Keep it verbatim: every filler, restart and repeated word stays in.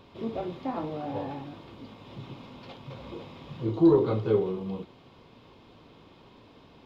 Tut on chào el culo canteo el mundo.